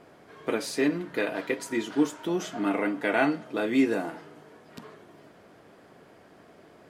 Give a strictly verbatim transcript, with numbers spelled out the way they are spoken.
Pressent que aquests disgustos m'arrencaran la vida.